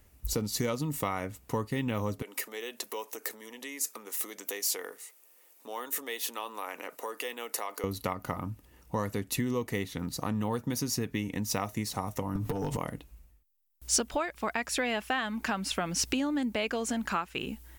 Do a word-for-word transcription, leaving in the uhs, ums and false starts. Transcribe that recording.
Since two thousand five, Porque No has been committed to both the communities and the food that they serve. More information online at porque no tacos dot com or at their two locations on North Mississippi and Southeast Hawthorne Boulevard. Support for X-Ray F M comes from Spielman Bagels and Coffee.